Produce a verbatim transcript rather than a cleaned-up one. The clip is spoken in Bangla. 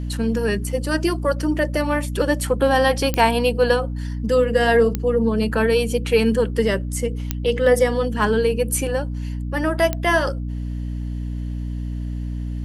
পছন্দ হয়েছে, যদিও প্রথমটাতে আমার ওদের ছোটবেলার যে কাহিনীগুলো, দুর্গা আর অপুর মনে করো এই যে ট্রেন ধরতে যাচ্ছে, এগুলো যেমন ভালো লেগেছিল। মানে ওটা একটা